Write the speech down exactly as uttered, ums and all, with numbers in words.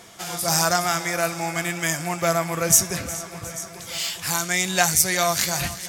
محرم امیرالمومنین مهمون برامون رسیده. همه این لحظه آخر